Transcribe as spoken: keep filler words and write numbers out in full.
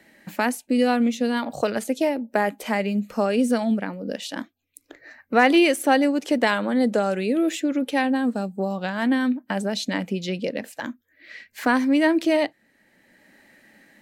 فصل بیدار می شدم. خلاصه که بدترین پاییز عمرمو داشتم. ولی سالی بود که درمان دارویی رو شروع کردم و واقعا هم ازش نتیجه گرفتم. فهمیدم که